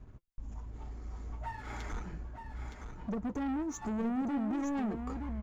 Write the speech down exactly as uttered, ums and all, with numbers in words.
Да потому что я не ребенок.